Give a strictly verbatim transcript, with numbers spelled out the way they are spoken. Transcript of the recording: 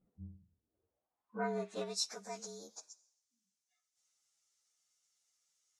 Моя девочка болеет.